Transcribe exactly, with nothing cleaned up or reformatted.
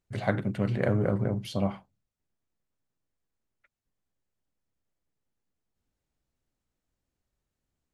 الحاج متولي أوي أوي أوي بصراحة.